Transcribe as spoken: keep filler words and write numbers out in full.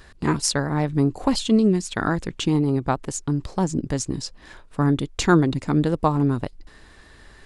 Now, sir, I have been questioning Mister Arthur Channing about this unpleasant business, for I'm determined to come to the bottom of it.